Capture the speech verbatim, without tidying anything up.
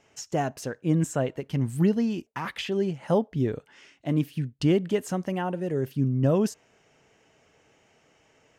steps or insight that can really actually help you. And if you did get something out of it, or if you know